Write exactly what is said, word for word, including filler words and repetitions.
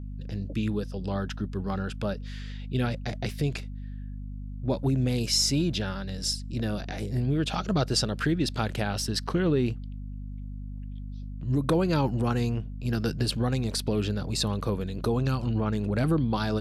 and be with a large group of runners. But, you know, I, I think what we may see, John, is, you know, I, and we were talking about this on our previous podcast, is clearly going out running, you know, the, this running explosion that we saw in COVID, and going out and running whatever mileage